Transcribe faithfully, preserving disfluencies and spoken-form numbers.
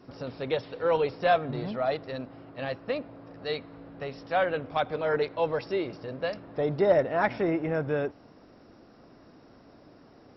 since, I guess, the early seventies, mm-hmm. right? And, and I think they, they started in popularity overseas, didn't they? They did. And actually, you know, the